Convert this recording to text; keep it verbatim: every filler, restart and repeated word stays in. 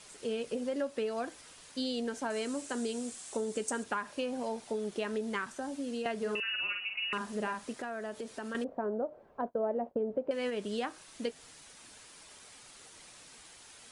eh, es de lo peor y no sabemos también con qué chantajes o con qué amenazas, diría yo, más drástica, ¿verdad? Te está manejando a toda la gente que debería de